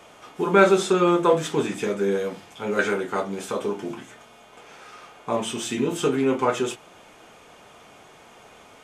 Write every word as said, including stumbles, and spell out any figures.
Urmează să dau dispoziția de angajare ca administrator public. Am susținut să vină pe acest